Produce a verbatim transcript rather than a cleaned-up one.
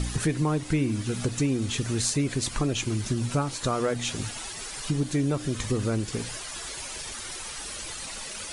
If it might be that the Dean should receive his punishment in that direction, he would do nothing to prevent it.